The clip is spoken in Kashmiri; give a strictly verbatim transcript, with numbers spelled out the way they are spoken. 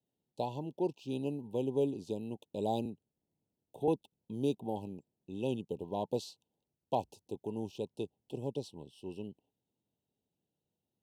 تاہم کوٚر چینن ؤلۍ ؤلۍ زیننُک اعلان، کھوت میک موہن لٲنہِ پٮ۪ٹھ واپس پتھ تہٕ کُنوُہ شیٚتھ تہٕ ترٛہٲٹھس منٛز سوٗزُن